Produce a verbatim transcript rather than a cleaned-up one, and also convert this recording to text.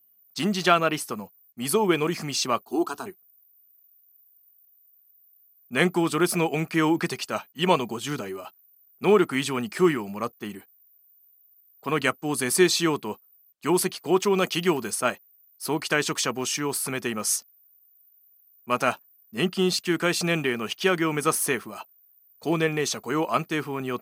人事ジャーナリストの溝上紀文氏はこう語る。年功序列の恩恵を受けてきた今のごじゅう代は能力以上に給与をもらっている。このギャップを是正しようと業績好調な企業でさえ早期退職者募集を進めています。また年金支給開始年齢の引き上げを目指す政府は高年齢者雇用安定法によっ